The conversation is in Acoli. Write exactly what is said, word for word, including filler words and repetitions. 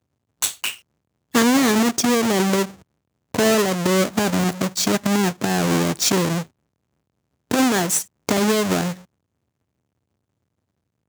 Anga ma tye lalub kor ladur ot mego cik me apar wiye acel Thomas Tayebwa